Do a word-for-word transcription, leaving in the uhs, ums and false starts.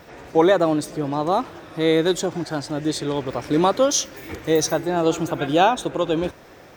Πολύ ανταγωνιστική ομάδα. Ε, δεν τους έχουμε ξανασυναντήσει λόγω πρωταθλήματος. Ε, συγχαρητήρια να δώσουμε στα παιδιά. Στο πρώτο ημίχρονο